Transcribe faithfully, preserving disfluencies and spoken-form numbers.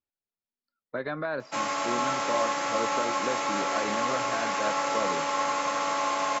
By comparison, Susan called herself lucky: I never had that problem.